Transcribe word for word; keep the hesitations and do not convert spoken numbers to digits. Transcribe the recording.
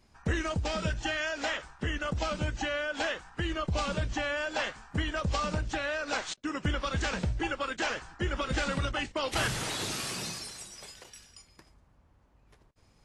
Peanut butter jelly, peanut butter jelly, peanut butter jelly, peanut butter jelly. Do the peanut butter jelly, peanut butter jelly, peanut butter jelly with a baseball bat.